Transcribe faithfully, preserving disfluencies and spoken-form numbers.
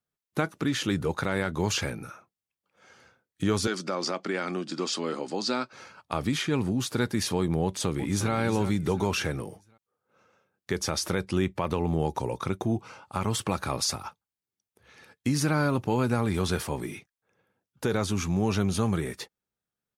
Tak prišli do kraja Gošen. Jozef dal zapriahnuť do svojho voza a vyšiel v ústrety svojmu otcovi Izraelovi do Gošenu. Keď sa stretli, padol mu okolo krku a rozplakal sa. Izrael povedal Jozefovi: Teraz už môžem zomrieť,